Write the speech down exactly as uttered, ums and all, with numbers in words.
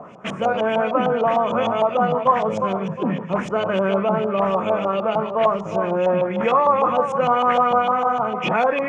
حسن والله أبا القاسم حسن والله أبا القاسم يا حسن كريم